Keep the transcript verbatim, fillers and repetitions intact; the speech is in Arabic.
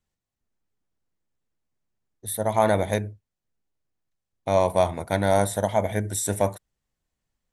الصراحة أنا بحب. اه فاهمك، أنا الصراحة بحب الصيف أكتر.